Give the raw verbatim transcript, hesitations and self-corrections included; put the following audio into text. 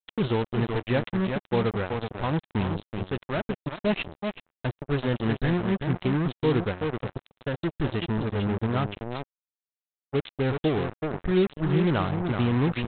result in the projection of the photographs upon the screen in such rapid succession as to present independently continuous photographs of the successive positions of a moving object, which therefore creates the human eye to be in motion.